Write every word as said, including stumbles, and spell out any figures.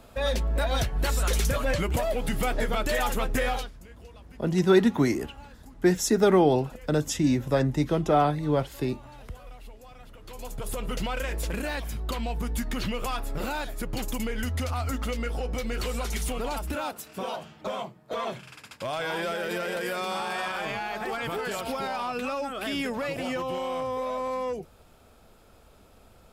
Ond i ddweud y gwir, beth sydd ar ôl yn y tŷ fyddai'n ddigon da i werthu. Personne veut que je m'arrête. Rête. Comment veux-tu que je me rate? Rate. C'est pour tous mes Luc, A U, mes robes, mes renards qui sont dans la strate. Aïe aïe aïe aïe aïe aïe. twenty-first Square on Low Key Radio.